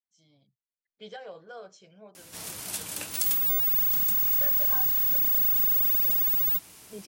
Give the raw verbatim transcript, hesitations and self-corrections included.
己比较有热情，或者是，但是他是你